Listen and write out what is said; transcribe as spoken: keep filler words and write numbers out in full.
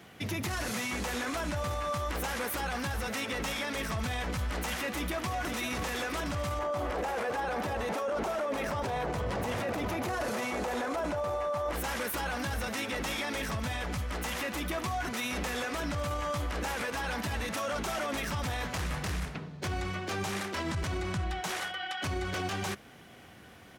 تیکه کردی دل منو سر به سرم نزا دیگه دیگه میخوامت تیکه تیکه بردی دل منو در به درم کردی تو رو تو رو میخوامت تیکه تیکه کردی دل منو سر به سرم نزا دیگه دیگه میخوامت تیکه تیکه بردی دل منو در به درم کردی تو رو تو رو میخوامت